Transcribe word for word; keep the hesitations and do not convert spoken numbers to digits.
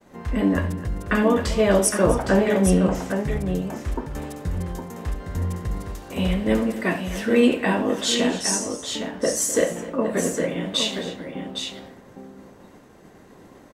And the owl tails go underneath. underneath. And then we've got three owl chests that sit over the branch.